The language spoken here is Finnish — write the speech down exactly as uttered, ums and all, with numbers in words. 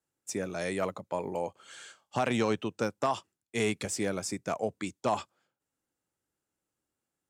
Siellä ei jalkapalloa harjoituteta eikä siellä sitä opita.